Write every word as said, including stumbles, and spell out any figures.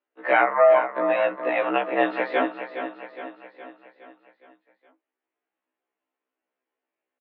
carro mediante una financiación.